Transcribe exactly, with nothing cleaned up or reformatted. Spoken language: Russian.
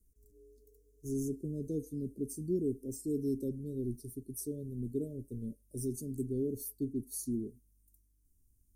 За законодательной процедурой последует обмен ратификационными грамотами, а затем договор вступит в силу.